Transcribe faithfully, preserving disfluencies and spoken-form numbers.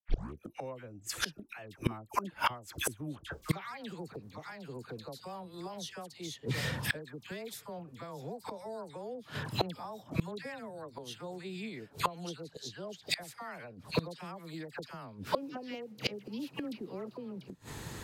Orgens uitmaakt en hart gevoeld. Beeindrukkend, beeindrukkend. Dat landschap is gepleegd van barokke orgel en ook moderne orgel, zo wie hier. Man moet het zelf ervaren. En dat hebben we hier gedaan. Und man lebt eben nicht nur die Orgel und die